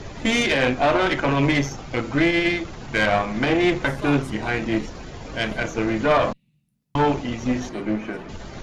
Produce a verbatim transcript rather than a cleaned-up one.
He and other economists agree there are many factors behind this, and as a result, no easy solution.